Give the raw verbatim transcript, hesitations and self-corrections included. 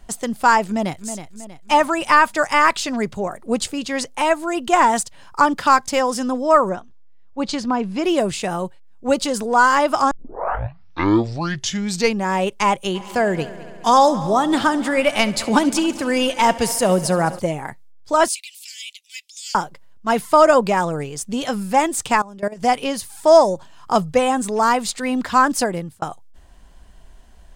less than five minutes. Minute, minute, every After Action report, which features every guest on Cocktails in the War Room, which is my video show, which is live on every Tuesday night at eight thirty. All one hundred twenty-three episodes are up there. Plus, you can find my blog, my photo galleries, the events calendar that is full of bands' live stream concert info.